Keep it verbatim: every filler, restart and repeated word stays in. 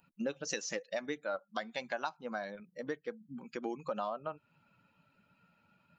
nước nó sệt sệt. Em biết là bánh canh cá lóc nhưng mà em biết cái cái bún của nó nó